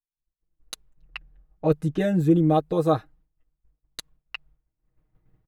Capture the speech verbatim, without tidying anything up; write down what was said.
Otiken zuni mato sa.